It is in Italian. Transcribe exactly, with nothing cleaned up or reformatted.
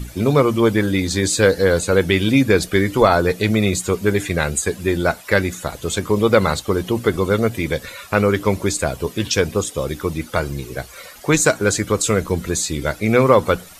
Il numero due dell'ISIS eh, sarebbe il leader spirituale e ministro delle finanze della Califfato. Secondo Damasco, le truppe governative hanno riconquistato il centro storico di Palmira. Questa è la situazione complessiva. In Europa